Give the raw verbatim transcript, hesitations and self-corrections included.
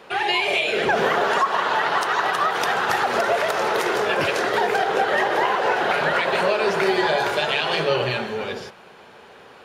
What is the, uh, the Ally Lohan voice?